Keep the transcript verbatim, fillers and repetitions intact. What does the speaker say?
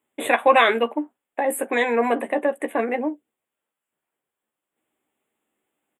يشرحوا لي عندكم؟ أنت عايز تقنعني إن هم الدكاترة بتفهم منهم؟